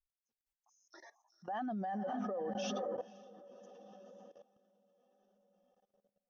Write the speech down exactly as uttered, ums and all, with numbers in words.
Then a man approached.